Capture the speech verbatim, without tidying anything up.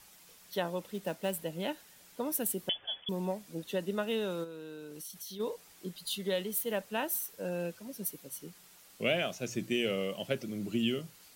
qui a repris ta place derrière. Comment ça s'est passé ce moment? Donc tu as démarré euh, C T O et puis tu lui as laissé la place. Euh, comment ça s'est passé? Ouais, alors ça c'était euh, en fait donc Brieux.